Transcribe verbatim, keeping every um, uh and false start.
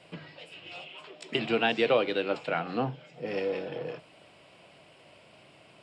il giornale di Eroica dell'altro anno, eh,